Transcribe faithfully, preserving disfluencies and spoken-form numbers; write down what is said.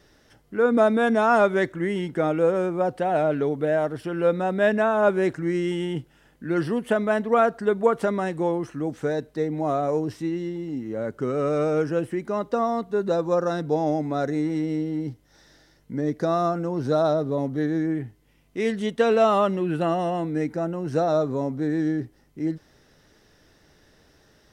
Le m'amena avec lui quand le va à l'auberge, le m'amena avec lui. Le joue de sa main droite, le bois de sa main gauche, l'eau faite et moi aussi, que je suis contente d'avoir un bon mari. Mais quand nous avons bu, il dit là nous en, mais quand nous avons bu, il